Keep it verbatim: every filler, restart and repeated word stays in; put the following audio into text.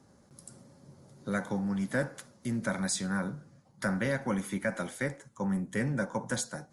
La comunitat internacional també ha qualificat el fet com intent de cop d'estat.